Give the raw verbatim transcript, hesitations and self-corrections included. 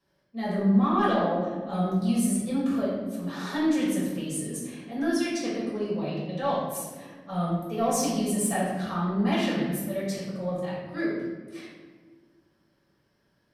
Now, the model um, uses input from hundreds of faces, and those are typically white adults. Um, they also use a set of common measurements that are typical of that group.